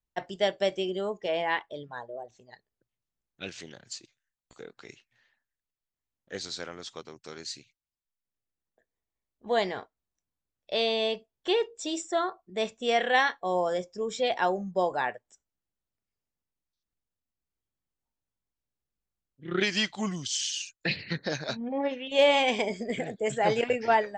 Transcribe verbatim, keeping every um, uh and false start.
a Peter Pettigrew, que era el malo al final. Al final, sí. Ok, ok. Esos eran los cuatro autores, sí. Bueno, eh, ¿qué hechizo destierra o destruye a un Bogart? Ridiculous. Muy bien, te salió igual.